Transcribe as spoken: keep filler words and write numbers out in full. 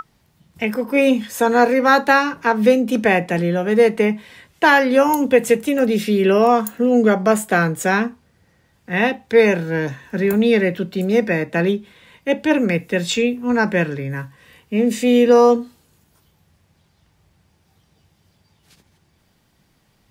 Ecco qui, sono arrivata a venti petali, lo vedete? Taglio un pezzettino di filo lungo abbastanza eh, per riunire tutti i miei petali e per metterci una perlina. Infilo.